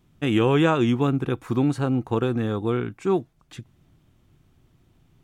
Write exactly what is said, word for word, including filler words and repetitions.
여야 의원들의 부동산 거래 내역을 쭉